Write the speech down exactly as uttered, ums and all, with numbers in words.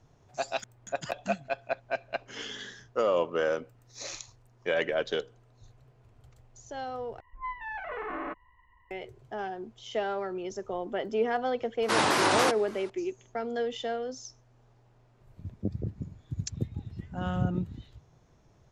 Oh man. Yeah, I gotcha. So, um, show or musical, but do you have like a favorite show, or would they be from those shows? Um,